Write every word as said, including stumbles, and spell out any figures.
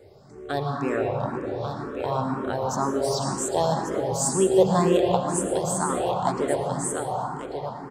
unbearable. Um, I was always stressed out. I couldn't sleep at night. I wasn't myself. I didn't myself. I didn't.